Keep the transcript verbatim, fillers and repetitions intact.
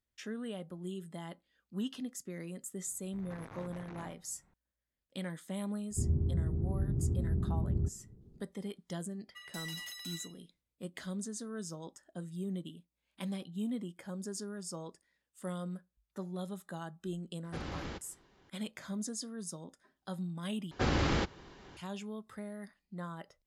Truly, I believe that we can experience this same miracle in our lives, in our families, in our wards, in our callings, but that it doesn't come easily. It comes as a result of unity, and that unity comes as a result from the love of God being in our hearts, and it comes as a result of mighty casual prayer, not